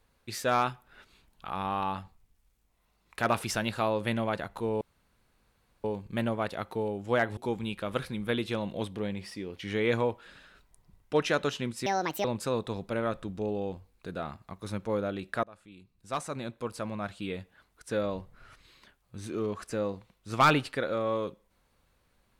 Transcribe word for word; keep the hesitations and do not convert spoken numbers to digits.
sa a Kadafi sa nechal venovať ako menovať ako vojak plukovníka vrchným veliteľom ozbrojených síl. Čiže jeho počiatočným cieľom celého toho prevratu bolo, teda, ako sme povedali, Kadafi, zásadný odporca monarchie, chcel, z, chcel zvaliť,